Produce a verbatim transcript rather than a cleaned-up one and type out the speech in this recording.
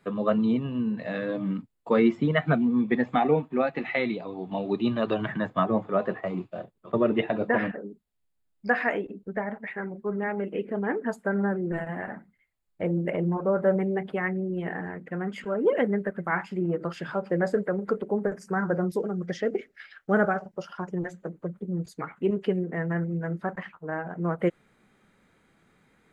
مغنيين آم، كويسين احنا بن- بنسمع لهم في الوقت الحالي او موجودين نقدر ان احنا نسمع لهم في الوقت الحالي، فيعتبر دي حاجة ده كومن. حقيقي. ده حقيقي. انت عارف احنا المفروض نعمل ايه كمان؟ هستنى ال- ال- الموضوع ده منك يعني آه، كمان شوية، ان انت تبعت لي ترشيحات لناس انت ممكن تكون بتسمعها بدل ذوقنا متشابه، وانا بعت ترشيحات لناس انت ممكن تكون بتسمعها، يمكن آه، نن- ننفتح على نوع تاني.